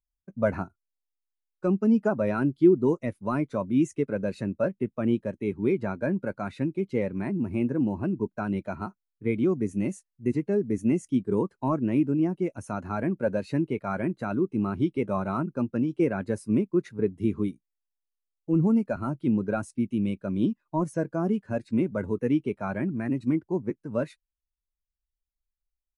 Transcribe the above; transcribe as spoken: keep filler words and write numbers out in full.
बढ़ा। कंपनी का बयान क्यू टू एफ वाई चौबीस के प्रदर्शन पर टिप्पणी करते हुए जागरण प्रकाशन के चेयरमैन महेंद्र मोहन गुप्ता ने कहा, रेडियो बिजनेस, डिजिटल बिजनेस की ग्रोथ और नई दुनिया के असाधारण प्रदर्शन के कारण चालू तिमाही के दौरान कंपनी के राजस्व में कुछ वृद्धि हुई। उन्होंने कहा कि मुद्रास्फीति में कमी और सरकारी खर्च में बढ़ोतरी के कारण मैनेजमेंट को वित्त वर्ष